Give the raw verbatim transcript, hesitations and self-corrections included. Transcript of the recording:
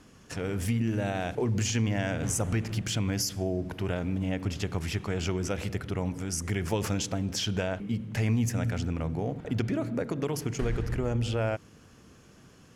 Wille, olbrzymie zabytki przemysłu, które mnie jako dzieciakowi się kojarzyły z architekturą z gry Wolfenstein trzy D i tajemnice na każdym rogu. I dopiero chyba jako dorosły człowiek odkryłem, że